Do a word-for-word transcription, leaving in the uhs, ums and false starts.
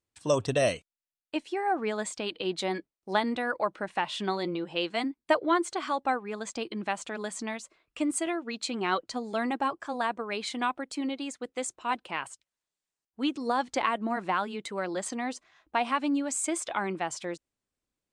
flow today. If you're a real estate agent, lender, or professional in New Haven that wants to help our real estate investor listeners, consider reaching out to learn about collaboration opportunities with this podcast. We'd love to add more value to our listeners by having you assist our investors